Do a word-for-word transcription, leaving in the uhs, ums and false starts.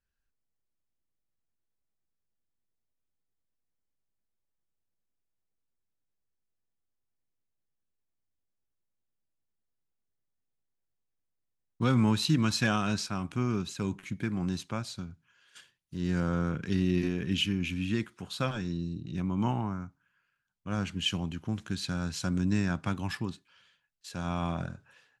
Ouais, moi aussi, moi c'est un, c'est un peu, ça a occupé mon espace et, euh, et, et je, je vivais que pour ça. Et, et à un moment, euh, voilà, je me suis rendu compte que ça, ça menait à pas grand-chose. Ça,